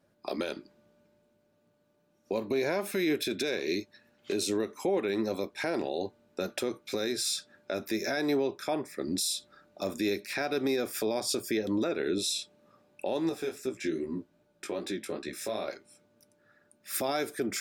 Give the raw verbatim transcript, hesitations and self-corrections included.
Amen. What we have for you today is a recording of a panel that took place at the annual conference of the Academy of Philosophy and Letters on the fifth of June, twenty twenty-five. Five contributors